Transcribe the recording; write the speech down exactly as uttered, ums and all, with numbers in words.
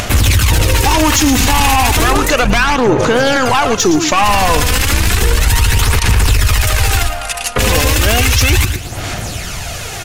Why would you fall, bro? We could have battled, cuz. Why would you fall? Come on, man. You see?